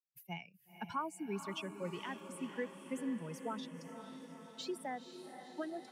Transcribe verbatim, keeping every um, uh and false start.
Faye, a policy researcher for the advocacy group Prison Voice Washington. She said, when we're